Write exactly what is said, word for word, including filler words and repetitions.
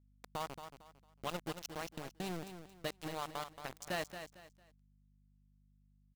One of the striking things that Neil Armstrong said